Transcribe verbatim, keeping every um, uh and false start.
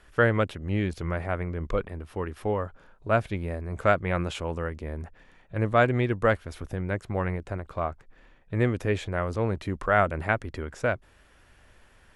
very much amused at my having been put into forty-four, laughed again and clapped me on the shoulder again, and invited me to breakfast with him next morning at ten o'clock, an invitation I was only too proud and happy to accept.